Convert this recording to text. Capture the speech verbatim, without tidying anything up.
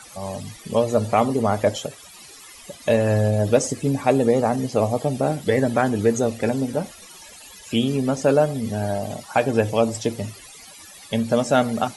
اه، معظم تعاملي مع كاتشب. آه بس في محل بعيد عني صراحة بقى، بعيدا بقى عن البيتزا والكلام من ده، في مثلا آه حاجة زي فرايد تشيكن. انت مثلا